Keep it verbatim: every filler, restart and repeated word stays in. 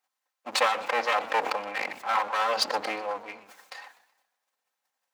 जाते जाते तुमने आवाज तो दी होगी।